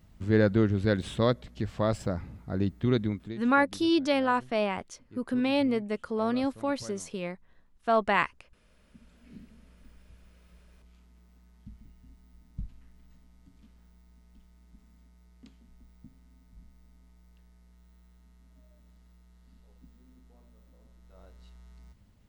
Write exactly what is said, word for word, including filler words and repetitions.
Vereador José Lissotti, que faça a leitura de um trecho. The Marquis de Lafayette, who commanded the colonial forces here, fell back.